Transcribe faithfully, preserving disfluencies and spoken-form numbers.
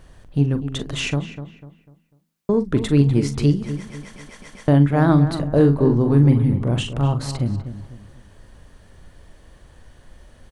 He looked at the shop, between his teeth, turned round to ogle the women who brushed past him.